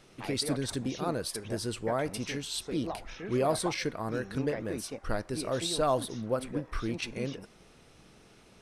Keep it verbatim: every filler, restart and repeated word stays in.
Okay, students, to be honest, this is why teachers speak. We also should honor commitments, practice ourselves what we preach, and